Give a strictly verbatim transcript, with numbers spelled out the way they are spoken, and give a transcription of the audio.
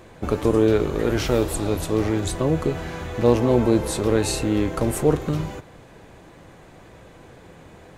которые решают связать свою жизнь с наукой, должно быть в России комфортно,